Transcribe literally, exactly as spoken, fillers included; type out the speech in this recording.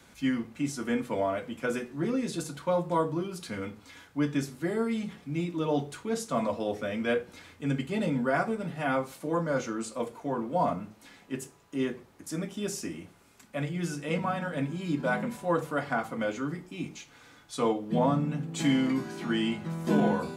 few pieces of info on it, because it really is just a twelve bar blues tune with this very neat little twist on the whole thing, that in the beginning, rather than have four measures of chord one, it's, it, it's in the key of C, and it uses A minor and E back and forth for a half a measure of each. So one, two, three, four.